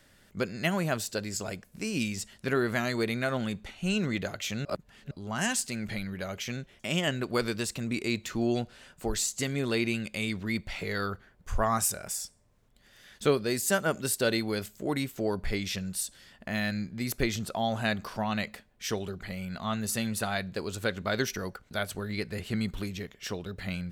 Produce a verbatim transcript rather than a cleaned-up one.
But now we have studies like these that are evaluating not only pain reduction, lasting pain reduction, and whether this can be a tool for stimulating a repair process. So they set up the study with forty-four patients, and these patients all had chronic shoulder pain on the same side that was affected by their stroke. That's where you get the hemiplegic shoulder pain.